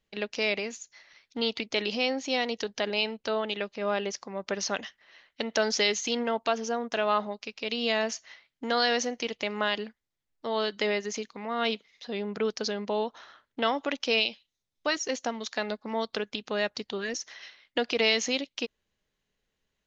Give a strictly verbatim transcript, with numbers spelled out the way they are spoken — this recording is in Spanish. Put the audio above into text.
lo que eres, ni tu inteligencia, ni tu talento, ni lo que vales como persona. Entonces, si no pasas a un trabajo que querías, no debes sentirte mal o debes decir como, ay, soy un bruto, soy un bobo. No, porque pues están buscando como otro tipo de aptitudes. No quiere decir que